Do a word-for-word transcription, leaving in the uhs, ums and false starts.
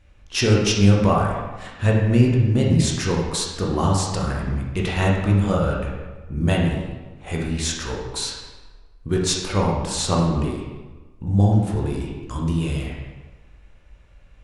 Church nearby had made many strokes the last time it had been heard, many heavy strokes, which throbbed solemnly, mournfully on the air.